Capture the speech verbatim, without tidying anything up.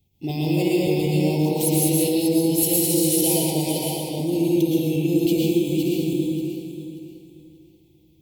ma nwee okpomọkụ sitere n'isi osisi aka nwee ntụrụ n'oke ibu.